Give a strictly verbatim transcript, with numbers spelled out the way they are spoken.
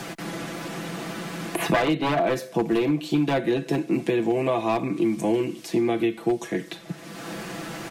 Zwei der als Problemkinder geltenden Bewohner haben im Wohnzimmer gekokelt.